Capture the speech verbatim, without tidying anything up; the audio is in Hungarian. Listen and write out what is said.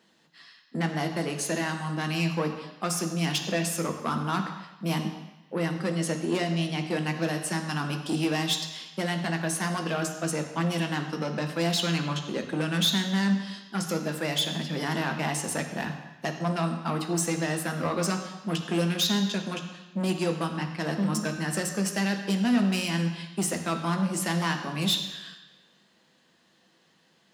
Nem lehet elégszer elmondani, hogy az, hogy milyen stresszorok vannak, milyen olyan környezeti élmények jönnek veled szemben, amik kihívást jelentenek a számodra, azt azért annyira nem tudod befolyásolni, most ugye különösen nem, azt tudod befolyásolni, hogy hogyan reagálsz ezekre. Tehát mondom, ahogy húsz éve ezen dolgozom, most különösen, csak most még jobban meg kellett mozgatni az eszköztárat. Én nagyon mélyen hiszek abban, hiszen látom is,